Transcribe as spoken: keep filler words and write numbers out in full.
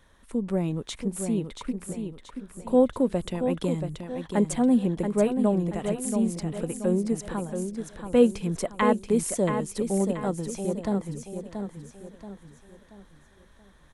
For brain which conceived quickly, called Corvetto again, and telling him the great longing that had seized him for the ogre's palace, begged him to add this service to all the others he had done him.